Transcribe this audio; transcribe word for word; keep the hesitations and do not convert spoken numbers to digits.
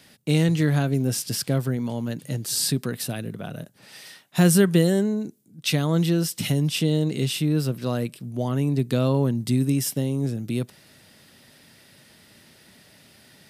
and you're having this discovery moment and super excited about it. Has there been challenges, tension, issues of like wanting to go and do these things and be a